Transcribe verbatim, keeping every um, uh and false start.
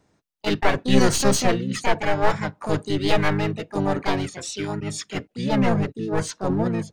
El Partido Socialista trabaja cotidianamente con organizaciones que tienen objetivos comunes